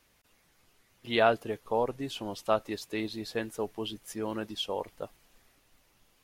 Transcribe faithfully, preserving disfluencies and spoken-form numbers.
Gli altri accordi sono stati estesi senza opposizione di sorta.